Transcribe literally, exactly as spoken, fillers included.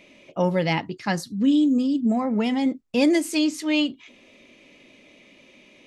over that because we need more women in the C-suite.